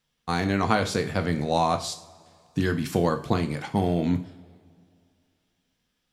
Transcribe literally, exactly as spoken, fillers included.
And Ohio State having lost the year before playing at home